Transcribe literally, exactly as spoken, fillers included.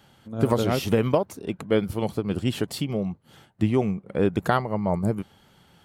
Uh, er was eruit. Een zwembad. Ik ben vanochtend met Richard Simon de Jong, uh, de cameraman, hebben